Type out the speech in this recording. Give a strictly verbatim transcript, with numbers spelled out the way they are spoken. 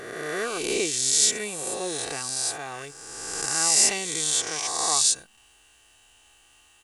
stream flows down this valley and in stretch across it.